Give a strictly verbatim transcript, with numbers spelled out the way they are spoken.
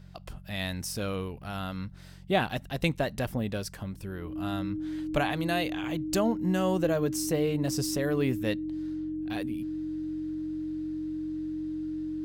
And so, um, yeah, I, th- I think that definitely does come through. Um, but I mean, I, I don't know that I would say necessarily that, uh,